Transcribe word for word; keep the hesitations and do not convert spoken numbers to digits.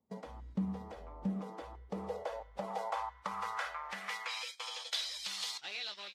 Ahí la